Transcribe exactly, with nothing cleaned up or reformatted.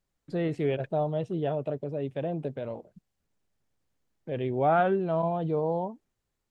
Sí, si hubiera estado Messi ya es otra cosa diferente, pero, pero igual no, yo.